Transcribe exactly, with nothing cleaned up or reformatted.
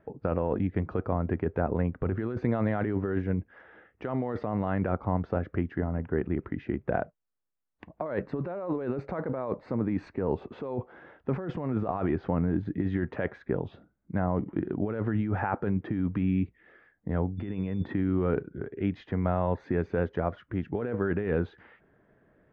that'll you can click on to get that link. But if you're listening on the audio version, johnmorrisonline.com slash Patreon, I'd greatly appreciate that. All right, so with that out of the way, let's talk about some of these skills. So the first one is the obvious one, is is your tech skills. Now, whatever you happen to be, you know, getting into uh, H T M L, C S S, JavaScript, whatever it is,